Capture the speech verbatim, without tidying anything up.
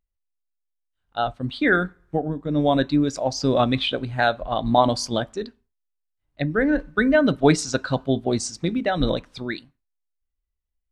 Uh, from here, what we're going to want to do is also uh, make sure that we have uh, mono selected. And bring, bring down the voices a couple voices, maybe down to like three.